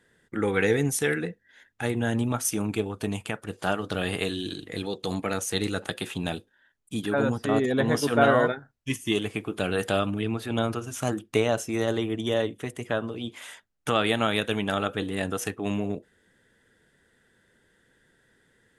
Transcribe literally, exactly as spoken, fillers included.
logré vencerle, hay una animación que vos tenés que apretar otra vez el, el botón para hacer el ataque final. Y yo Claro, como sí, estaba tan el ejecutar, emocionado, ¿verdad? sí, sí, el ejecutar, estaba muy emocionado, entonces salté así de alegría y festejando y todavía no había terminado la pelea, entonces como